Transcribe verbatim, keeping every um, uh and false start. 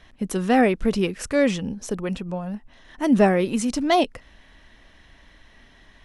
"It's a very pretty excursion," said Winterbourne, "and very easy to make."